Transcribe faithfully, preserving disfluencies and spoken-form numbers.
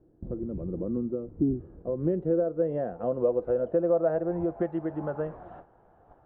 सकिन भनेर भन्नुहुन्छ। अब मेन ठेकेदार चाहिँ यहाँ आउनु भएको छैन, त्यसले गर्दाखेरि पनि यो पेटी पेटीमा चाहिँ